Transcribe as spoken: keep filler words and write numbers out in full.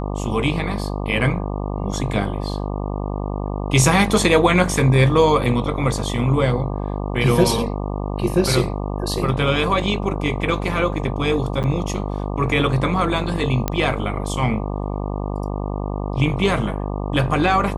sus orígenes eran musicales. Quizás esto sería bueno extenderlo en otra conversación luego, pero, quizás sí, quizás pero, sí, quizás sí. pero te lo dejo allí porque creo que es algo que te puede gustar mucho, porque de lo que estamos hablando es de limpiar la razón. Limpiarla. Las palabras